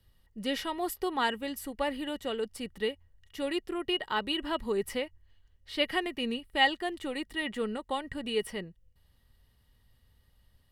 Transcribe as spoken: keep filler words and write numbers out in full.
যে সমস্ত Marvel superhero চলচ্চিত্রে চরিত্রটির আবির্ভাব হয়েছে, সেখানে তিনি ফ্যালকন চরিত্রের জন্য কণ্ঠ দিয়েছেন।